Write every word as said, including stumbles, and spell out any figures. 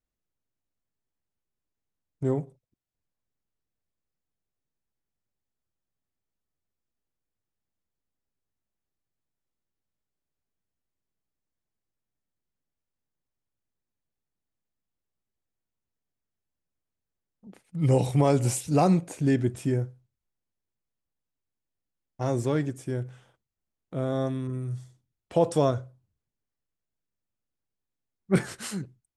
Jo. Nochmal das Landlebetier. Ah, Säugetier. Ähm, Pottwal.